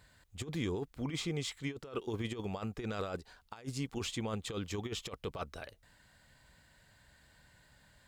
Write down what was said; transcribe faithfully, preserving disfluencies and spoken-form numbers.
যদিও পুলিশি নিষ্ক্রিয়তার অভিযোগ মানতে নারাজ আইজি পশ্চিমাঞ্চল যোগেশ চট্টোপাধ্যায়।